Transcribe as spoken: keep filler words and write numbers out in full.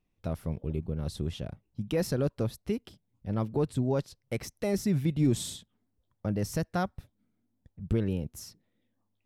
from Ole Gunnar Solskjaer. He gets a lot of stick, and I've got to watch extensive videos on the setup. Brilliant.